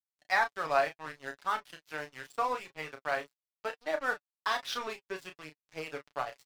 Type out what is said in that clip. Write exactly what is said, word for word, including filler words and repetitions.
afterlife or in your conscience or in your soul you pay the price, but never actually physically pay the price.